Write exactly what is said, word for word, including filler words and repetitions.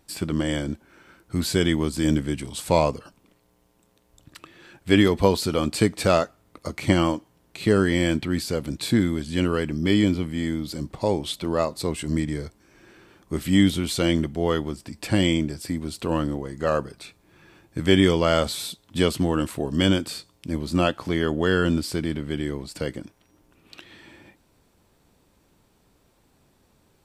to the man who said he was the individual's father. Video posted on TikTok account Carrie Ann three seven two has generated millions of views and posts throughout social media, with users saying the boy was detained as he was throwing away garbage. The video lasts just more than four minutes. It was not clear where in the city the video was taken.